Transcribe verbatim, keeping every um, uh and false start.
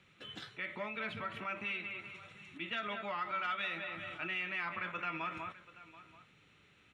કે કોંગ્રેસ પક્ષમાંથી બીજા લોકો આગળ આવે અને એને આપણે બધા મત